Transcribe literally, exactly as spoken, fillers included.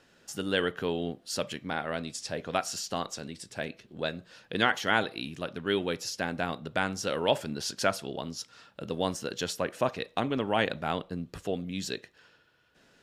the lyrical subject matter I need to take, or that's the stance I need to take, when in actuality, like, the real way to stand out, the bands that are often the successful ones are the ones that are just like, fuck it, I'm going to write about and perform music